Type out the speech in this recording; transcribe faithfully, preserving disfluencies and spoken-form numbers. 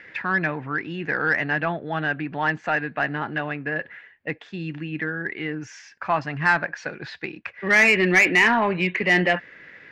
turnover either, and I don't want to be blindsided by not knowing that a key leader is causing havoc, so to speak. Right, and right now you could end up